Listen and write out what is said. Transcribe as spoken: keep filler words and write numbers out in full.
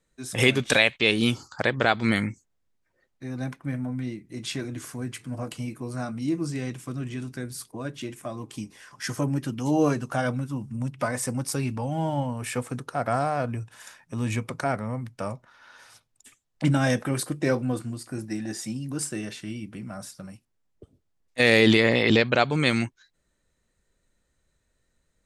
Rei do Descarte. trap aí. O cara é brabo mesmo. Eu lembro que meu irmão me, ele, chegou, ele foi tipo no Rock in Rio com os amigos e aí ele foi no dia do Travis Scott e ele falou que o show foi muito doido, o cara é muito, muito, parece ser muito sangue bom, o show foi do caralho, elogiou pra caramba e tal. E na época eu escutei algumas músicas dele assim e gostei, achei bem massa também. É, ele é, ele é brabo mesmo.